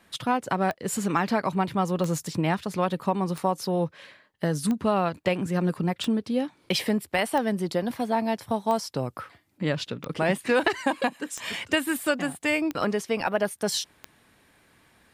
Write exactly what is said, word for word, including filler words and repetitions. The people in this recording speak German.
strahlst, aber ist es im Alltag auch manchmal so, dass es dich nervt, dass Leute kommen und sofort so äh, super denken, sie haben eine Connection mit dir? Ich finde es besser, wenn sie Jennifer sagen als Frau Rostock. Ja, stimmt, okay. Weißt du? das, das ist so ja. das Ding. Und deswegen, aber das, das